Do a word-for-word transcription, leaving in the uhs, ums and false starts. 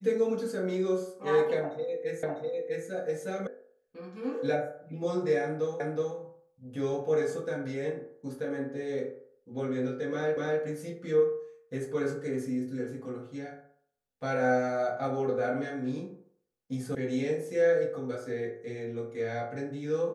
Tengo muchos amigos ah, eh, que amé esa, esa, esa uh-huh. la fui moldeando, yo por eso también, justamente volviendo al tema del, del principio, es por eso que decidí estudiar psicología, para abordarme a mí y su experiencia y con base en lo que he aprendido,